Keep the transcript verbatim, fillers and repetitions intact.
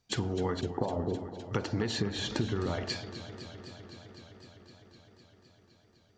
towards a target, but misses to the right.